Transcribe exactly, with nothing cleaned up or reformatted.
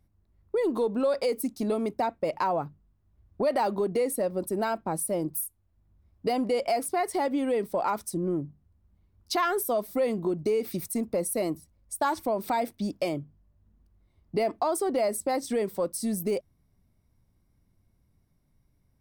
wind go blow eighty kilometers per hour weather go dey seventy-nine percent. Dem dey expect heavy rain for afternoon. Chance of rain go dey fifteen percent start from five p m Dem also dey expect rain for Tuesday